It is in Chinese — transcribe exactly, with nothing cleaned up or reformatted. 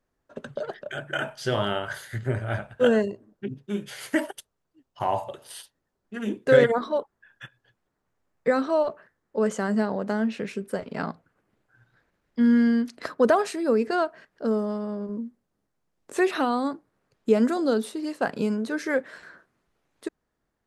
是吗？对好，可对，以。然后然后我想想我当时是怎样。嗯，我当时有一个呃非常严重的躯体反应，就是。